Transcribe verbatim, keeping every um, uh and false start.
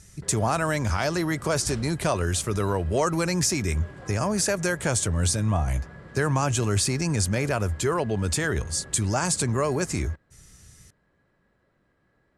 To honoring highly requested new colors for their award-winning seating, they always have their customers in mind. Their modular seating is made out of durable materials to last and grow with you.